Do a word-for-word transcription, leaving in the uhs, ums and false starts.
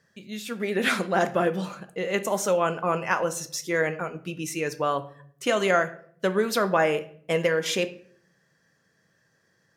You should read it on Lad Bible. It's also on, on Atlas Obscure and on B B C as well. T L D R, the roofs are white and they're shaped